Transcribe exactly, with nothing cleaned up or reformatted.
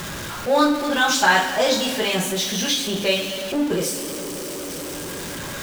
Onde poderão estar as diferenças que justifiquem o preço?